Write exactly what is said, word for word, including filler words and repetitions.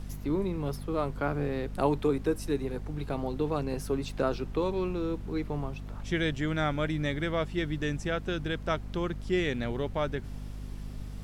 chestiuni, în măsura în care autoritățile din Republica Moldova ne solicită ajutorul, îi vom ajuta. Și regiunea Mării Negre va fi evidențiată drept actor cheie în Europa de